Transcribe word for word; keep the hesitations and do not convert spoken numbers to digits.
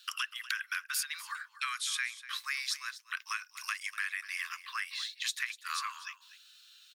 let you bet Memphis anymore? No, it's saying please let let let you bet Indiana, please. Just take this. Oh.